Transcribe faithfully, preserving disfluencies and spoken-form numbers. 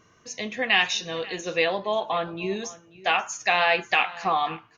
International is available on news dot sky dot com.